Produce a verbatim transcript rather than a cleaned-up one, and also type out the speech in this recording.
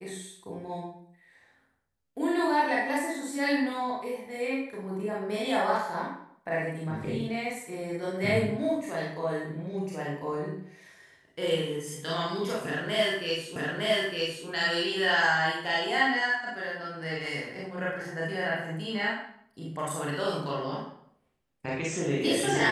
es como un lugar, la clase social no es de, como digan, media baja, para que te Ok. imagines, eh, donde hay Ujú. mucho alcohol, mucho alcohol. Eh, se toma mucho Fernet, que es, Fernet, que es una bebida italiana, pero en donde es muy representativa en Argentina y por sobre todo en Córdoba. ¿A qué se le, Y a es qué se le una